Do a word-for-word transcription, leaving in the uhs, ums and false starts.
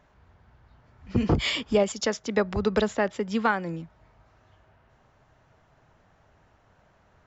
я сейчас в тебя буду бросаться диванами